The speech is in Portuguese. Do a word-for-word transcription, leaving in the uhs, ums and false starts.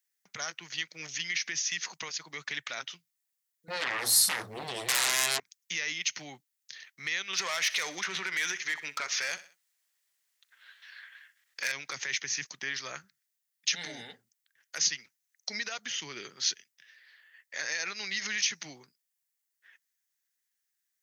O prato vinha com um vinho específico pra você comer aquele prato. Nossa, menino. E aí, tipo, menos eu acho que é a última sobremesa que veio com um café. É um café específico deles lá. Tipo, uhum. assim, comida absurda, assim. Era num nível de, tipo...